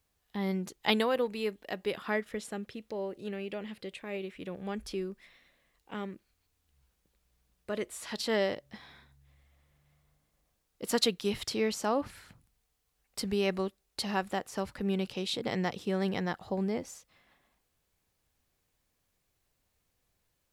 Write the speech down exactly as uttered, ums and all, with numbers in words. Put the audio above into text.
And I know it'll be a, a bit hard for some people. You know, you don't have to try it if you don't want to. Um, but it's such a, it's such a gift to yourself to be able to have that self-communication and that healing and that wholeness.